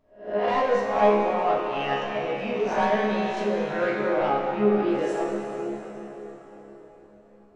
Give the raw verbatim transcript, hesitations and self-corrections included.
That is my thought, Aunt, and if you desire me to inherit your wealth, you will be this